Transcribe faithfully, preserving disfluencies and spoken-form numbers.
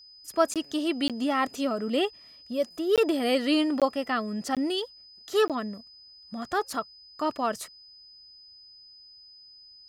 त्यसपछि केही विद्यार्थीहरूले यति धेरै ऋण बोकेका हुन्छन् नि के भन्नु, म त छक्क पर्छु।